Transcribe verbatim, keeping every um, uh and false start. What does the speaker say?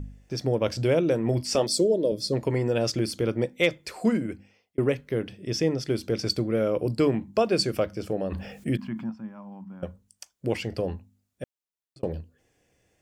till målvaktsduellen mot Samsonov som kom in i det här slutspelet med ett sju i record i sin slutspelshistoria och dumpades ju faktiskt, får man uttryckligen säga, av Washington säsongen.